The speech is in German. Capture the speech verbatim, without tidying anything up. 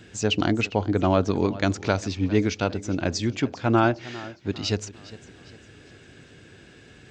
ist ja schon angesprochen, genau, also ganz klassisch, wie wir gestartet sind als YouTube-Kanal, würde ich jetzt